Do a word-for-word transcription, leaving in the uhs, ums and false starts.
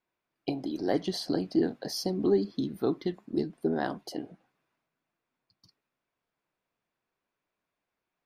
In the Legislative Assembly he voted with the Mountain.